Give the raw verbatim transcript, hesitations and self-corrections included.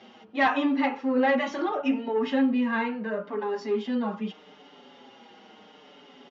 Yeah, impactful. Like there's a lot of emotion behind the pronunciation of each.